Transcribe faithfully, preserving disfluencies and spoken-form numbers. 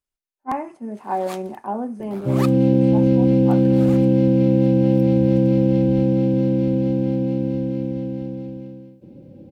Prior to retiring, Alexander was a successful photographer.